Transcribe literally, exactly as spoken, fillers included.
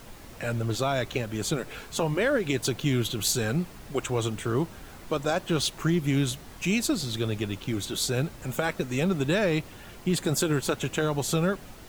and the Messiah can't be a sinner. So Mary gets accused of sin, which wasn't true, but that just previews Jesus is going to get accused of sin. In fact, at the end of the day, he's considered such a terrible sinner,